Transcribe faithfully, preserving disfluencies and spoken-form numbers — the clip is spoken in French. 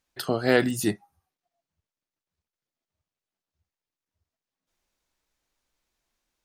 être réalisé.